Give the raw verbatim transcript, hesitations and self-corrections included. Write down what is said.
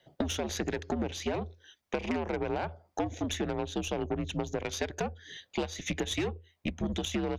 Usa el secret comercial per no revelar com funcionen els seus algoritmes de recerca, classificació i puntuació de les